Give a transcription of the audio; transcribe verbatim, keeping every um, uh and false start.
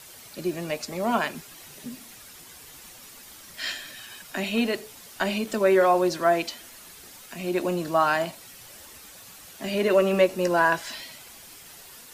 It even makes me rhyme. I hate it. I hate the way you're always right. I hate it when you lie. I hate it when you make me laugh.